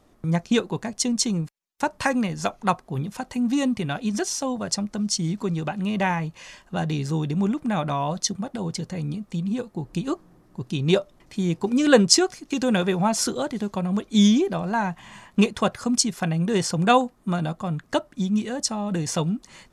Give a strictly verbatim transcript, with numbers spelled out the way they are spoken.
nhạc hiệu của các chương trình phát thanh này, giọng đọc của những phát thanh viên thì nó in rất sâu vào trong tâm trí của nhiều bạn nghe đài. Và để rồi đến một lúc nào đó chúng bắt đầu trở thành những tín hiệu của ký ức, của kỷ niệm. Thì cũng như lần trước khi tôi nói về Hoa Sữa thì tôi có nói một ý, đó là nghệ thuật không chỉ phản ánh đời sống đâu mà nó còn cấp ý nghĩa cho đời sống.